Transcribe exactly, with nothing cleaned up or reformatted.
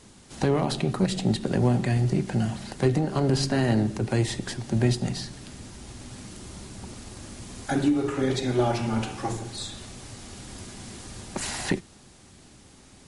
They were asking questions, but they weren't going deep enough. They didn't understand the basics of the business. And you were creating a large amount of profits?